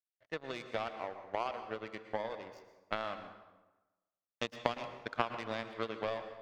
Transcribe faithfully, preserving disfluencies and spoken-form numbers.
effectively got a lot of really good qualities. Um, it's funny, the comedy lands really well.